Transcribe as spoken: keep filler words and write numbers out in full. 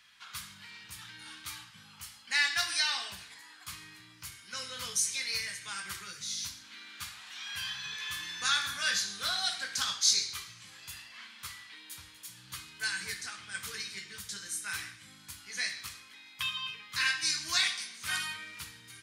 Now I know y'all know little skinny ass Bobby Rush. Bobby Rush loved to talk shit. Right here talking about what he can do to this thing. He said, I be working